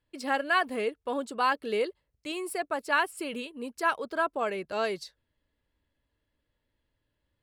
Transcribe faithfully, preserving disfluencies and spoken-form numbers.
झरना धरि पहुँचबाक लेल तीन सए पचास सीढ़ी नीचा उतरय पड़ैत अछि।